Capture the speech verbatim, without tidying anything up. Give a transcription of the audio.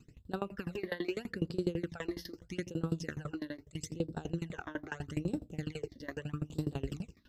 नमक तभी डालिएगा क्योंकि जब ये पानी सूखती है तो नमक ज़्यादा होने लगती है, इसलिए बाद में और डाल देंगे, पहले ज़्यादा नमक नहीं डालेंगे।